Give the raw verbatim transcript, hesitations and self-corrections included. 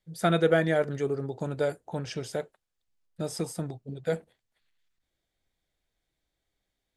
Sana da ben yardımcı olurum bu konuda konuşursak. Nasılsın bu konuda?